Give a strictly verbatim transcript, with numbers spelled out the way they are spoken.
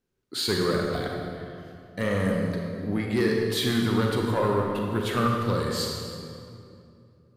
cigarette pack. And we get to the rental car return place,